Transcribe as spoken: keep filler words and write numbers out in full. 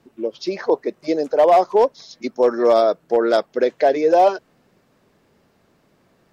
los hijos que tienen trabajo y por la, por la precariedad